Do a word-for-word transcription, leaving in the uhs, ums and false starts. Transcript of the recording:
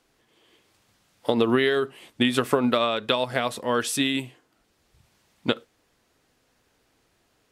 On the rear, these are from uh, Dollhouse R C. No.